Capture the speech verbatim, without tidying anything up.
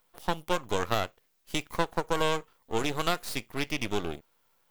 সম্পদ গঢ়াত শিক্ষকসকলৰ অৰিহণাক স্বীকৃতি দিবলৈ